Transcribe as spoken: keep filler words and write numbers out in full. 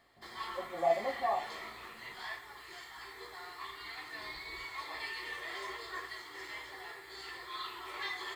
eleven o'clock.